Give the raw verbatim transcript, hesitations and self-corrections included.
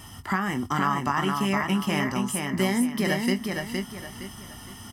Prime on Prime all body on care, all body and, care candles. and candles. Then get a fifty. Get a fifty. Get a fifty.